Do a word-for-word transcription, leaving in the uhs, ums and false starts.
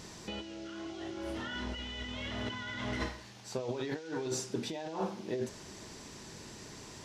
So what you heard was the piano. It's